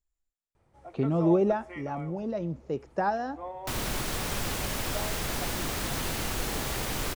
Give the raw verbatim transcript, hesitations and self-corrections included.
Que no duela la muela infectada.